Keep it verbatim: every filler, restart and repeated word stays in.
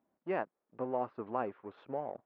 Yet the loss of life was small.